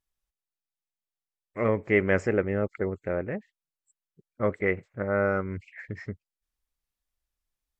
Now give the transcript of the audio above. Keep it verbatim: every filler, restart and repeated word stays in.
Ok, me hace la misma pregunta, ¿vale? Ok, am,